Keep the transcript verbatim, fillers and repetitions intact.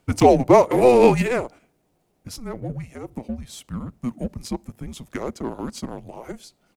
it's all about. Oh, yeah. Isn't that what we have, the Holy Spirit, that opens up the things of God to our hearts and our lives?